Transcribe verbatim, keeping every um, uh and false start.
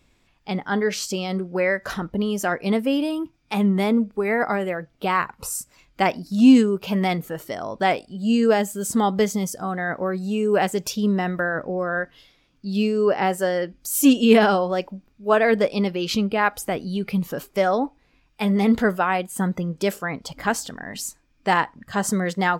and understand where companies are innovating, and then where are their gaps that you can then fulfill, that you as the small business owner, or you as a team member, or you as a C E O, like what are the innovation gaps that you can fulfill, and then provide something different to customers that customers now